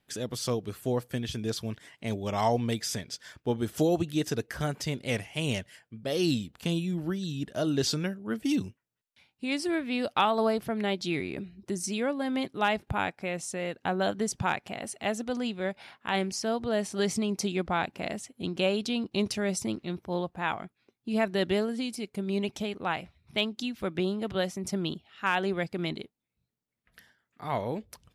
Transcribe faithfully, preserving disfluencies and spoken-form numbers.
episode before finishing this one and would all make sense. But before we get to the content at hand, babe, can you read a listener review? Here's a review all the way from Nigeria. The Zero Limit Life podcast said, I love this podcast. As a believer, I am so blessed listening to your podcast. Engaging, interesting, and full of power. You have the ability to communicate life. Thank you for being a blessing to me. Highly recommended. Oh,